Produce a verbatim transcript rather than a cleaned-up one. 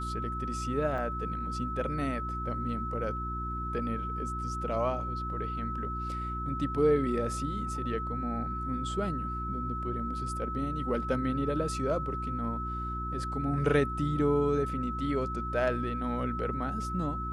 electricidad, tenemos internet también para tener estos trabajos, por ejemplo. Un tipo de vida así sería como un sueño, donde podríamos estar bien. Igual también ir a la ciudad, porque no es como un retiro definitivo, total, de no volver más, no.